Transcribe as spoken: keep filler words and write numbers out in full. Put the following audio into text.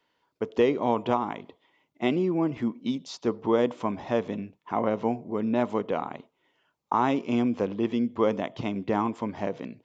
but they all died. Anyone who eats the bread from heaven, however, will never die. I am the living bread that came down from heaven.